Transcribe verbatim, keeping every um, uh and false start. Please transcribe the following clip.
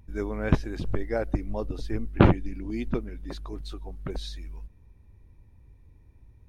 devono essere spiegati in modo semplice e diluito nel discorso complessivo.